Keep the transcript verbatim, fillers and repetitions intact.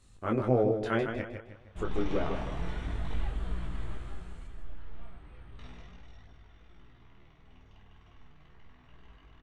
On the whole, time for good well.